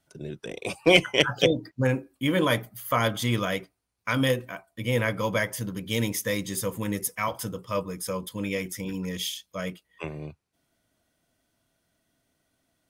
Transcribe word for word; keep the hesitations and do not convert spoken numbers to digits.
the new thing. I think when even like five G, like I'm at, again, I go back to the beginning stages of when it's out to the public. So twenty eighteen ish, like mm-hmm.